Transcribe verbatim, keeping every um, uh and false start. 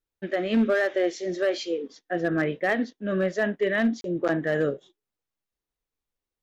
En tenim vora tres-cents vaixells, els americans només en tenen cinquanta-dos.